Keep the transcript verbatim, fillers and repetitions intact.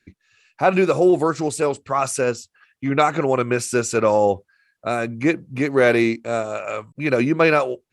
how to do the whole virtual sales process. You're not going to want to miss this at all. Uh, get get ready. Uh, you know, you may not